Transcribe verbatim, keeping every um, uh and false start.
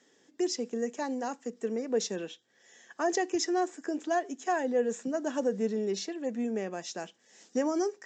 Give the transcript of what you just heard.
bir şekilde kendini affettirmeyi başarır. Ancak yaşanan sıkıntılar iki aile arasında daha da derinleşir ve büyümeye başlar. Leman'ın